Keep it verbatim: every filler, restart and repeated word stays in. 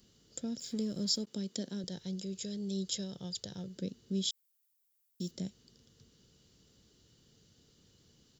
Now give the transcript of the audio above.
Professor Liu also pointed out the unusual nature of the outbreak, which he detected